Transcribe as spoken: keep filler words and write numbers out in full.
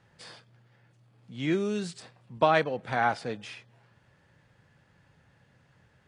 used Bible passage